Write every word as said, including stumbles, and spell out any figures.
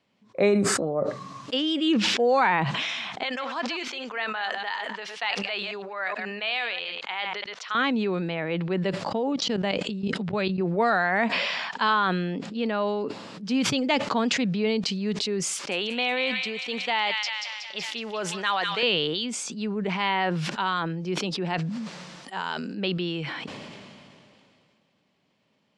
eighty-four. eighty-four. And what do you think, Grandma, that the fact that you were married at the time you were married with the culture that you, where you were, um, you know, do you think that contributed to you to stay married? Do you think that if it was nowadays, you would have, um, do you think you have um, maybe...